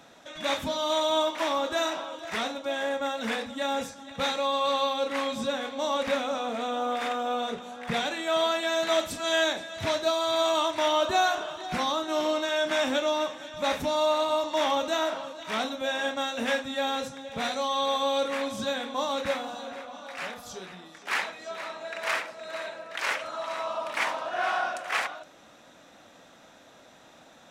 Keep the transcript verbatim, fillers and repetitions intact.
وفا مادر قلب من هدیه است برای روز مادر. دریای لطف خدا مادر، قانون مهر و وفا مادر، قلب من هدیه است برای روز مادر. حفظ شدی